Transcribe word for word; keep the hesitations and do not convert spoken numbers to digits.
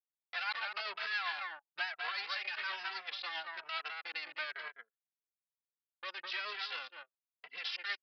And I know now that Raising a Hallelujah song could not have fit in better. Brother Joseph, in his script